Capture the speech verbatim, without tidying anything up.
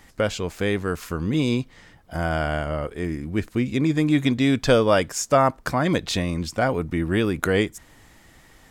special favor for me. Uh, if we anything you can do to like stop climate change, that would be really great.